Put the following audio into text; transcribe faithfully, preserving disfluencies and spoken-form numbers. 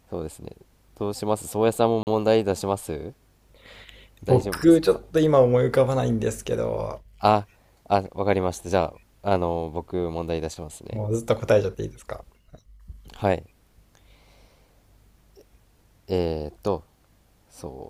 そうですね。どうします？宗谷さんも問題出します？大丈夫で僕、ちょすか？っと今思い浮かばないんですけど、あ、あ、わかりました。じゃあ、あの、僕問題出しますね。もうずっと答えちゃっていいですか？はい。えーっと、そ